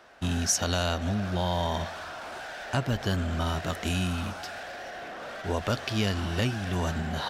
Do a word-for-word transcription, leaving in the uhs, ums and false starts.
سلام الله أبدا ما بقيت وبقي الليل والنهار.